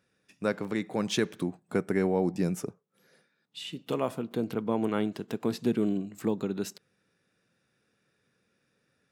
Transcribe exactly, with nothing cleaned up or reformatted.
dacă vrei, conceptul către o audiență. Și tot la fel te întrebam înainte, te consideri un vlogger de ăsta?